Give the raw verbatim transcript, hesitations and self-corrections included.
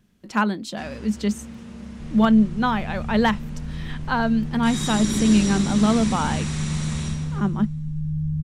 talent show. It was just one night I, I left um, and I started singing um, a lullaby. Um, I